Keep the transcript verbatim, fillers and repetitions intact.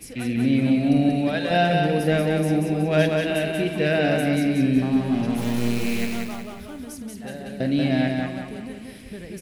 ولا هدى ولا كتاب منير.